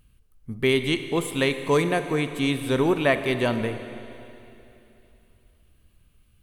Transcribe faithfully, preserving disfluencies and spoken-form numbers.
ਬੇਜੀ ਉਸ ਲਈ ਕੋਈ ਨਾ ਕੋਈ ਚੀਜ਼ ਜ਼ਰੂਰ ਲੈ ਕੇ ਜਾਂਦੇ.